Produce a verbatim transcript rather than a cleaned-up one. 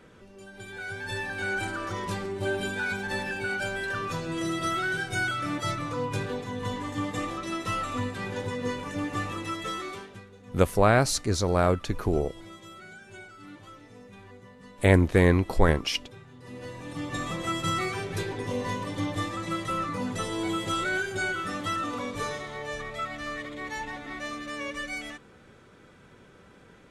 The flask is allowed to cool and then quenched.